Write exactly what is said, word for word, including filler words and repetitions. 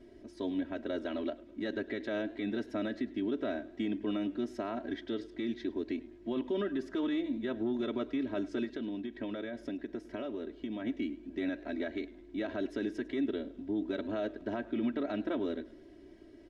सौम्य हातरा जाणवला. या धक्क्याच्या केंद्रस्थानाची तीव्रता तीन पूर्णांक सहा रिश्टर स्केलची होती. व्होल्कॅनो डिस्कव्हरी या भूगर्भातील हालचालीच्या नोंदी ठेवणाऱ्या संकेतस्थळावर ही माहिती देण्यात आली आहे. या हालचालीचं केंद्र भूगर्भात दहा किलोमीटर अंतरावर